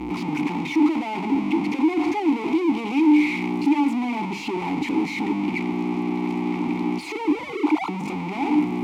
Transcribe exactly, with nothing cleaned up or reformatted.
Şu kadar büyüklükte noktayla ilgili yazmaya bir şeyler çalışıyorum. Sırada